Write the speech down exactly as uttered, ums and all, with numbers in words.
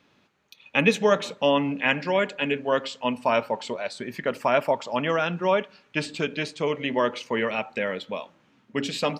And this works on Android and it works on Firefox O S. So if you got Firefox on your Android, this, to, this totally works for your app there as well, which is something